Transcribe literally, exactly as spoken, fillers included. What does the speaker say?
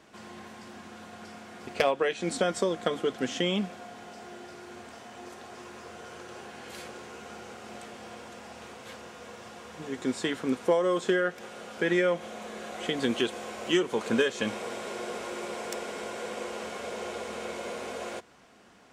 The calibration stencil, it comes with the machine. As you can see from the photos here, video, machine's in just beautiful condition.